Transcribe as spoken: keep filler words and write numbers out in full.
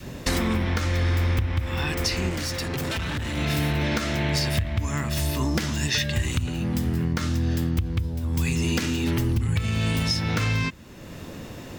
Artist in life, as if it were a foolish game. The way the evening breeze